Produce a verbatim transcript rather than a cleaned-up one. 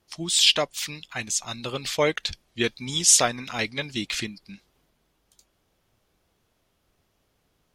Fußstapfen eines anderen folgt, wird nie seinen eigenen Weg finden.